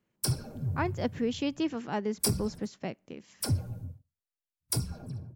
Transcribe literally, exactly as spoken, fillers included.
aren't appreciative of others people's perspective.